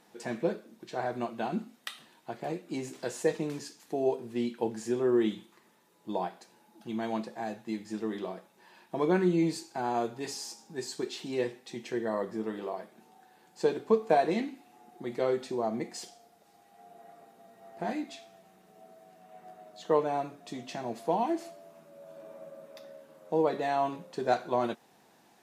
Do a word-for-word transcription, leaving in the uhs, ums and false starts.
template, which I have not done, okay, is a settings for the auxiliary light. You may want to add the auxiliary light. And we're going to use uh, this, this switch here to trigger our auxiliary light. So to put that in, we go to our mix page, scroll down to channel five, all the way down to that line of